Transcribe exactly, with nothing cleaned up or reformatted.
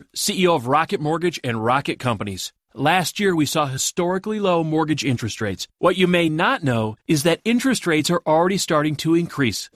C E O of Rocket Mortgage and Rocket Companies. Last year, we saw historically low mortgage interest rates. What you may not know is that interest rates are already starting to increase.